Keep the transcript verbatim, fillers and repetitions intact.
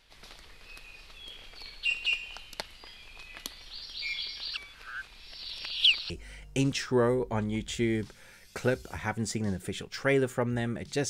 Intro on YouTube clip. I haven't seen an official trailer from them. It just